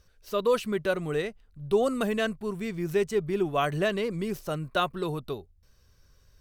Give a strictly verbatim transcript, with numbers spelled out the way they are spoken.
सदोष मीटरमुळे दोन महिन्यांपूर्वी विजेचे बिल वाढल्याने मी संतापलो होतो.